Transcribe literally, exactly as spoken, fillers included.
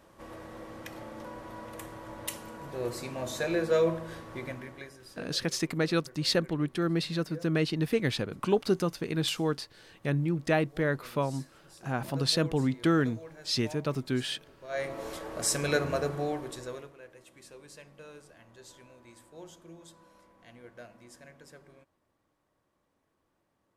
De C M O S cell is out. You can replace this. Uh, schetst ik een beetje dat die sample return missies, dat we het een beetje in de vingers hebben. Klopt het dat we in een soort ja, nieuw tijdperk van, uh, van de sample return zitten? Dat het dus a similar motherboard which is available at H P service centers and just remove these four screws and you're done. These connectors have to